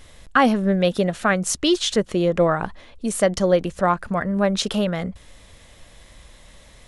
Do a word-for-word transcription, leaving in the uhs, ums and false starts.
"I have been making a fine speech to Theodora," he said to Lady Throckmorton when she came in.